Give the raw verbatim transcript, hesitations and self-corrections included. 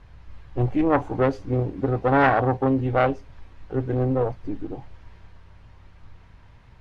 En King of Wrestling derrotará a Roppongi Vice reteniendo los títulos.